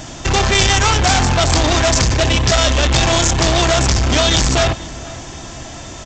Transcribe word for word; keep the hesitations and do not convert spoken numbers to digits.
Cogieron las basuras de mi calle ayer oscuras y hoy se